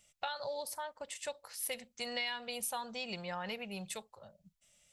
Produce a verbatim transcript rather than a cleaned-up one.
Ben Oğuzhan Koç'u çok sevip dinleyen bir insan değilim ya. Ne bileyim çok